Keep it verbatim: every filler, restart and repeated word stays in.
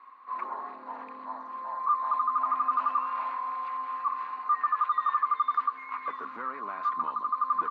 At the very last moment, the